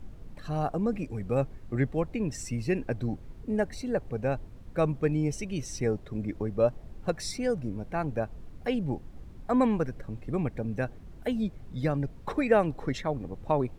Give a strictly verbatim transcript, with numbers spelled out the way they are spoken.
ꯊꯥ ꯑꯃꯒꯤ ꯑꯣꯏꯕ ꯔꯤꯄꯣꯔꯇꯤꯡ ꯁꯤꯖꯟ ꯑꯗꯨ ꯅꯛꯁꯤꯜꯂꯛꯄꯗ ꯀꯝꯄꯅꯤ ꯑꯁꯤꯒꯤ ꯁꯦꯜ-ꯊꯨꯝꯒꯤ ꯑꯣꯏꯕ ꯍꯛꯁꯦꯜꯒꯤ ꯃꯇꯥꯡꯗ ꯑꯩꯕꯨ ꯑꯃꯝꯕꯗ ꯊꯝꯈꯤꯕ ꯃꯇꯝꯗ ꯑꯩ ꯌꯥꯝꯅ ꯈꯣꯏꯔꯥꯡ-ꯈꯣꯏꯁꯥꯎꯅꯕ ꯐꯥꯎꯏ ꯫